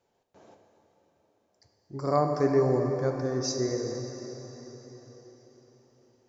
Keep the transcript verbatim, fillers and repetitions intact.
гранд элеон пятая серия